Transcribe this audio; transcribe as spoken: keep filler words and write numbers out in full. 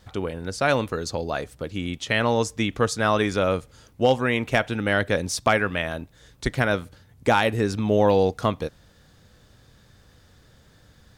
away in an asylum for his whole life, but he channels the personalities of Wolverine, Captain America, and Spider-Man to kind of guide his moral compass.